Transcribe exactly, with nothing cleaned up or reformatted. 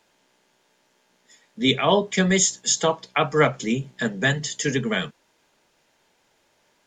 The alchemist stopped abruptly and bent to the ground.